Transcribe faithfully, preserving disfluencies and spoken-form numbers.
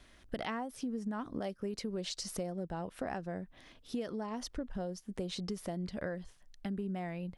But as he was not likely to wish to sail about forever, he at last proposed that they should descend to earth and be married.